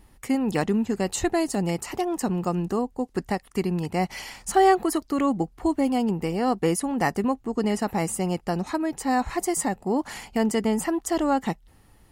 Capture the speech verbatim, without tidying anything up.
큰 여름휴가 출발 전에 차량 점검도 꼭 부탁드립니다. 서해안고속도로 목포 방향인데요. 매송 나들목 부근에서 발생했던 화물차 화재 사고, 현재는 삼 차로와 각